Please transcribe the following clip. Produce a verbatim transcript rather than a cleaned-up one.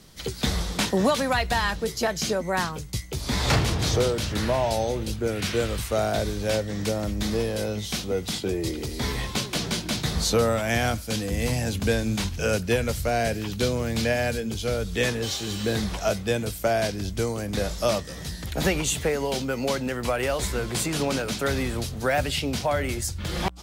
We'll be right back with Judge Joe Brown. Sir Jamal has been identified as having done this. Let's see. Sir Anthony has been identified as doing that, and Sir Dennis has been identified as doing the other. I think he should pay a little bit more than everybody else, though, because he's the one that would throw these ravishing parties.